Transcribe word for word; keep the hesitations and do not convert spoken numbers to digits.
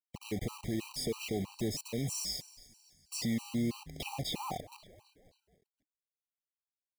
appropriate social distance to catch up.